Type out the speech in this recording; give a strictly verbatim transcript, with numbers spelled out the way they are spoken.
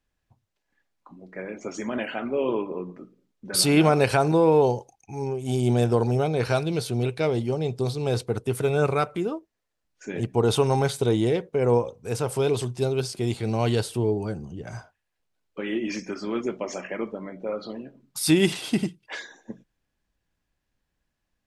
Como que es así manejando de la Sí, nada. manejando mm, y me dormí manejando y me sumí el cabellón y entonces me desperté y frené rápido Sí. y por eso no me estrellé, pero esa fue de las últimas veces que dije, no, ya estuvo bueno, ya. Oye, ¿y si te subes de pasajero también te da sueño? Sí,